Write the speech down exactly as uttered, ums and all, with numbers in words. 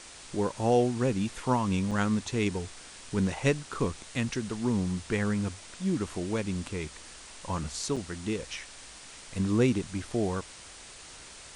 were already thronging round the table when the head cook entered the room bearing a beautiful wedding cake on a silver dish, and laid it before